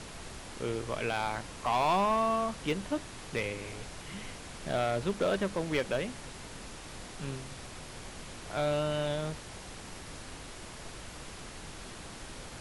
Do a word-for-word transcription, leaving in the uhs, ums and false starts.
ừ, gọi là có kiến thức để uh, giúp đỡ cho công việc đấy. ừ. uh,